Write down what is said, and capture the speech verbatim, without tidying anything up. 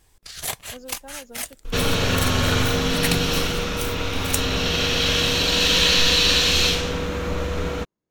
بزرگتر از آنچه